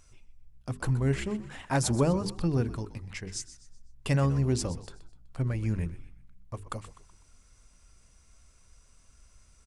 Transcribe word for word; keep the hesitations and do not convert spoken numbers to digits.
of commercial as well as political interests can only result from a unity of government.